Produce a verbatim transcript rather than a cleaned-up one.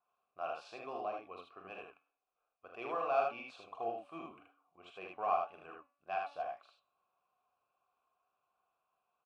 Not a single light was permitted, but they were allowed to eat some cold food, which they brought in their knapsacks.